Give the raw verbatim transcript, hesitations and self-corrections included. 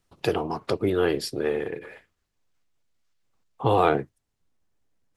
ってのは全くいないですね。はい。